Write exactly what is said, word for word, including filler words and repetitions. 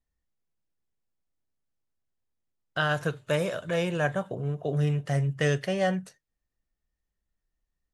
À, thực tế ở đây là nó cũng cũng hình thành từ cái anh